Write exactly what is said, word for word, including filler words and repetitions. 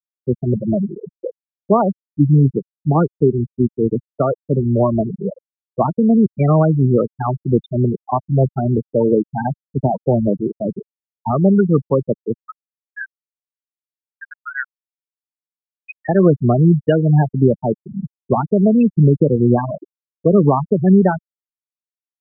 for some of the money wasted. Plus, you can use the smart savings feature to start putting more money away. Rocket Money analyzes your account to determine the optimal time to throw away cash without going over your budget. Our members report that this better with money doesn't have to be a pipe dream. Rocket Money can make it a reality. Go to rocket money dot com